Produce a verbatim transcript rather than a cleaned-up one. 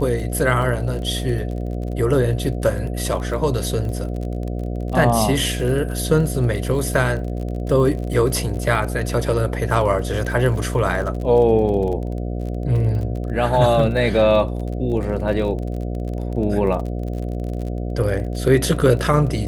会自然而然的去游乐园去等小时候的孙子，但其实孙子每周三都有请假在悄悄的陪他玩，只是他认不出来了。哦，嗯，然后那个护士他就哭了。对，所以这个汤底